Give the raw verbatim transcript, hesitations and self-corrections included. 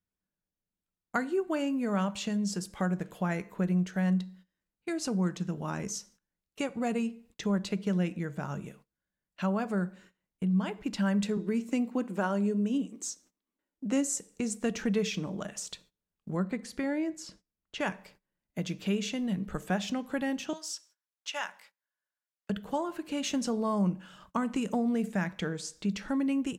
Are you weighing your options as part of the quiet quitting trend? Here's a word to the wise. Get ready to articulate your value. However, it might be time to rethink what value means. This is the traditional list. Work experience? Check. Education and professional credentials? Check. But qualifications alone aren't the only factors determining the